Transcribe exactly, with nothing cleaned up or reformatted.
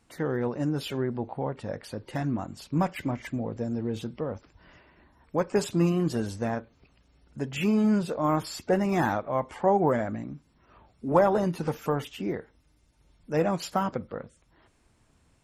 material in the cerebral cortex at ten months, much, much more than there is at birth. What this means is that the genes are spinning out, are programming well into the first year. They don't stop at birth.